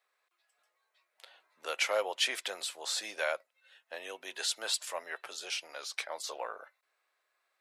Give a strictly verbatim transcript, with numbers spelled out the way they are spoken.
The tribal chieftains will see that, and you'll be dismissed from your position as counselor.